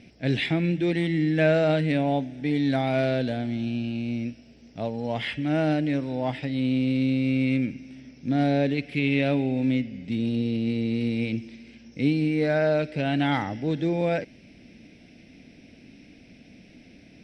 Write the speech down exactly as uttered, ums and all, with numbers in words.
الحمد لله رب العالمين الرحمن الرحيم مالك يوم الدين إياك نعبد وإياك